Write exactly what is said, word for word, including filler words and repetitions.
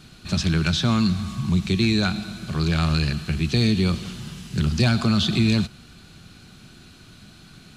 Esta celebración muy querida, rodeado del presbiterio, de los diáconos y del